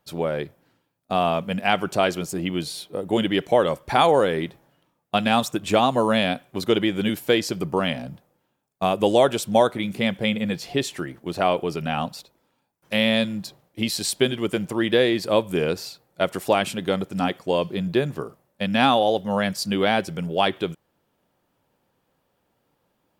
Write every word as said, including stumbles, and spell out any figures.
way um, and advertisements that he was uh, going to be a part of. Powerade announced that Ja Morant was going to be the new face of the brand. Uh, the largest marketing campaign in its history was how it was announced. And he's suspended within three days of this after flashing a gun at the nightclub in Denver. And now all of Morant's new ads have been wiped of